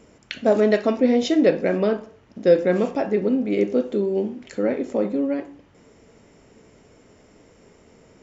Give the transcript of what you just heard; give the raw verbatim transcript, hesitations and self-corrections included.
But when the comprehension, the grammar, the grammar part, they won't be able to correct it for you, right?